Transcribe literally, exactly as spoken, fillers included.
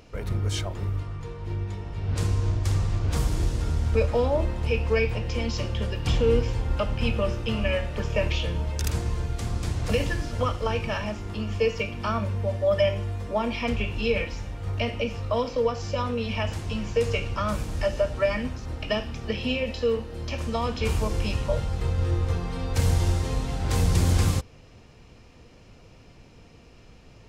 Rating with Xiaomi. We all pay great attention to the truth of people's inner perception. This is what Leica has insisted on for more than one hundred years, and it's also what Xiaomi has insisted on as a brand that's adhered to technology for people.